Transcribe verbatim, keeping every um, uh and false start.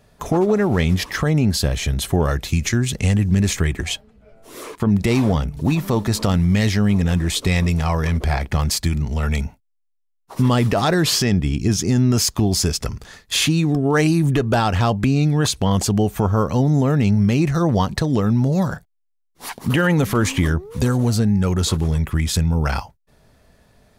Corwin arranged training sessions for our teachers and administrators. From day one, we focused on measuring and understanding our impact on student learning. My daughter Cindy is in the school system. She raved about how being responsible for her own learning made her want to learn more. During the first year, there was a noticeable increase in morale.